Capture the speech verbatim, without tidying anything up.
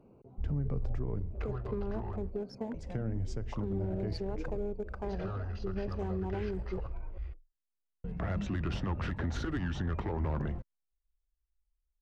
Tell me about the droid. Tell me about the droid. It's carrying a section of the navigation chart. It's carrying a section of the navigation chart. Perhaps Leader Snoke should consider using a clone army.